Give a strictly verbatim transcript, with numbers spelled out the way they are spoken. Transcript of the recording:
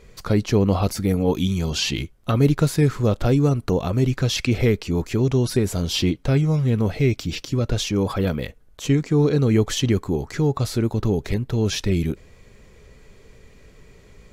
会長の発言を引用し、アメリカ政府は台湾とアメリカ式兵器を共同生産し、台湾への兵器引き渡しを早め、中共への抑止力を強化することを検討している。